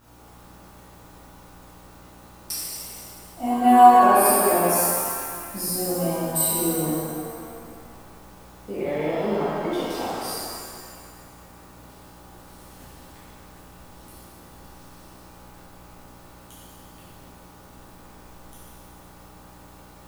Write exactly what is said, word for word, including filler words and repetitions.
And now also let's zoom into the area of our digitalis.